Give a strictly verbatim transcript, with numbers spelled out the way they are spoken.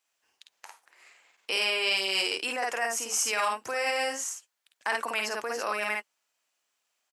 Eh, y la transición, pues, al comienzo, pues, obviamente